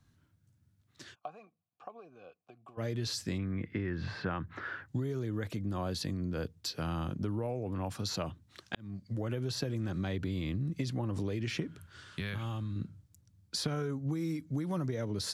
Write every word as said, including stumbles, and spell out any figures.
I think probably the, the greatest thing is um, really recognising that uh, the role of an officer, and whatever setting that may be in, is one of leadership. Yeah. Um, so we we want to be able to